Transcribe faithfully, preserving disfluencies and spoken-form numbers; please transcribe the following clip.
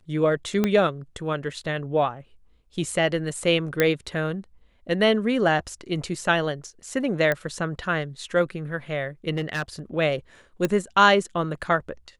"You are too young to understand why," he said in the same grave tone, and then relapsed into silence, sitting there for some time, stroking her hair in an absent way, with his eyes on the carpet.